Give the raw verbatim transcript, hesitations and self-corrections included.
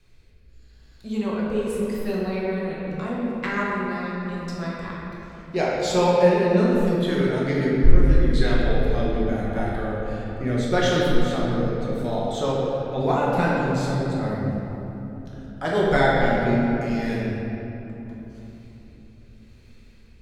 you know, a basic filler, and I'm adding that into my pack. Yeah, so and another thing too, and I'll give you a perfect example of how we backpack our, you know, especially from summer to fall. So a lot of times in summertime, I go backpacking and